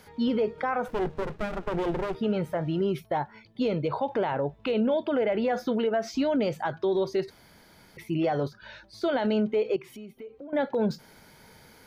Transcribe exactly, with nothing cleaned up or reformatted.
y de cárcel por parte del régimen sandinista, quien dejó claro que no toleraría sublevaciones a todos estos exiliados. Solamente existe una constitución